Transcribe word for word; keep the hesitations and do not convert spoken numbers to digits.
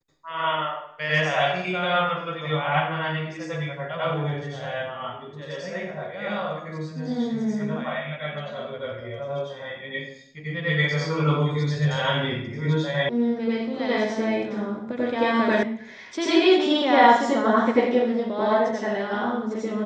हाँ, बैसाखी का मतलब त्योहार मनाने के लिए सब इकट्ठा हुए थे शायद, हाँ, कुछ ऐसा ही था क्या? और फिर उसने किसी को हम्म। फायरिंग करना चालू कर दिया था उस टाइम पे। कितने बेकसूर लोगों की उसने जान ले ली थी उस टाइम। हम्म, बिल्कुल ऐसा ही था। पर क्या करें। चलिए ठीक है, आपसे बात करके मुझे बहुत अच्छा लगा। मुझे बहुत